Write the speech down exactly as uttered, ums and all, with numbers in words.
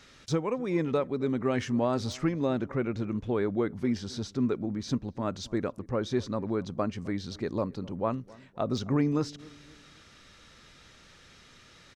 So what have we ended up with immigration-wise? A streamlined accredited employer work visa system that will be simplified to speed up the process. In other words, a bunch of visas get lumped into one. Uh, there's a green list.